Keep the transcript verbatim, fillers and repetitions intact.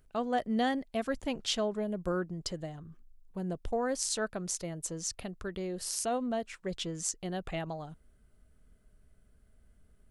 Oh, let none ever think children a burden to them, when the poorest circumstances can produce so much riches in a Pamela.